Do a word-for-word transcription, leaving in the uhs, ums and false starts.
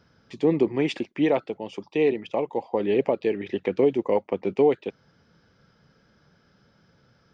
tundub mõistlik piirata konsulteerimist alkoholi ja ebatervislike toidukaupade tootjate